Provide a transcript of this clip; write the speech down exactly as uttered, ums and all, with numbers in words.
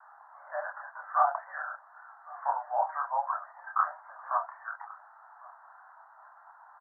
That is the frontier for Walter Moberly's Crimson Frontier.